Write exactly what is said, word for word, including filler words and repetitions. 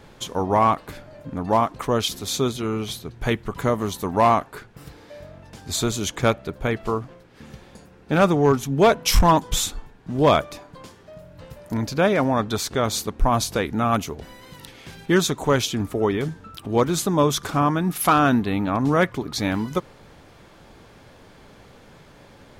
or rock, and the rock crushed the scissors, the paper covers the rock, the scissors cut the paper. In other words, what trumps what? And today I want to discuss the prostate nodule. Here's a question for you. What is the most common finding on rectal exam of the